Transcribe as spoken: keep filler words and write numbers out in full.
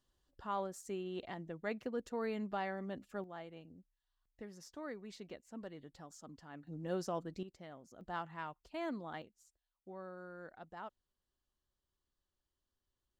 policy and the regulatory environment for lighting. There's a story we should get somebody to tell sometime who knows all the details about how can lights were about